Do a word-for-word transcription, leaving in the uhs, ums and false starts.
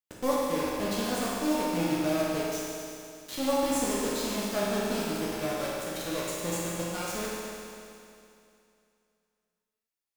Fourthly, when she has a thought it may be perfect, she will consider that she has done her duty with the other, so she will express the hazard.